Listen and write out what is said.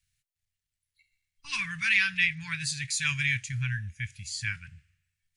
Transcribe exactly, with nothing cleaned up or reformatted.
Hello everybody, I'm Nate Moore. This is Excel video two hundred fifty-seven.